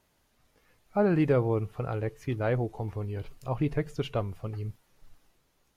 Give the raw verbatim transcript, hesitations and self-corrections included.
Alle Lieder wurden von Alexi Laiho komponiert, auch die Texte stammen von ihm.